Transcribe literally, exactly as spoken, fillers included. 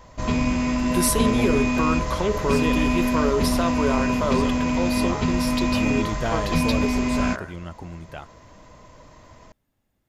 The same year, Byrne conquered the Heathrow Savoyard vote and also instituted Protestanism there. Di una comunità.